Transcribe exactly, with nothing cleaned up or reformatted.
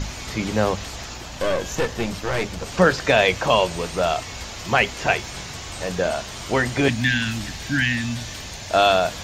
to, you know, uh, set things right. The first guy I called was uh, Mike Tyson, and uh, we're good now, we're friends. Uh,